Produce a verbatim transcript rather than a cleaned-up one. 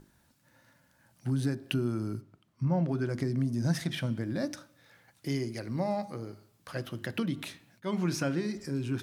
Vous êtes euh, membre de l'Académie des inscriptions et belles-lettres et également euh, prêtre catholique. Comme vous le savez, je